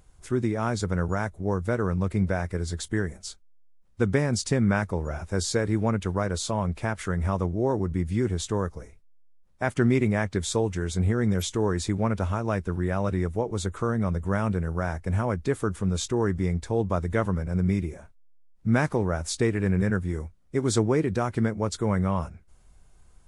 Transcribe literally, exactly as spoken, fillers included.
through the eyes of an Iraq War veteran looking back at his experience. The band's Tim McElrath has said he wanted to write a song capturing how the war would be viewed historically. After meeting active soldiers and hearing their stories, he wanted to highlight the reality of what was occurring on the ground in Iraq and how it differed from the story being told by the government and the media. McElrath stated in an interview, "It was a way to document what's going on.